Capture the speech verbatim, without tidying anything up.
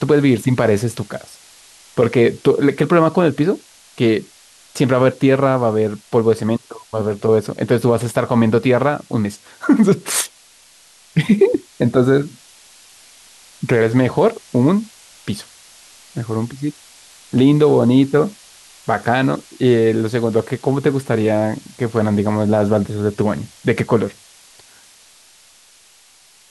tú puedes vivir sin paredes tu casa. Porque tú- le- ¿qué el problema con el piso? Que siempre va a haber tierra, va a haber polvo de cemento, va a haber todo eso. Entonces tú vas a estar comiendo tierra un mes. Entonces, pero es mejor un piso. Mejor un pisito. Lindo, bonito, bacano. Y eh, lo segundo, que ¿cómo te gustaría que fueran, digamos, las baldosas de tu baño? ¿De qué color?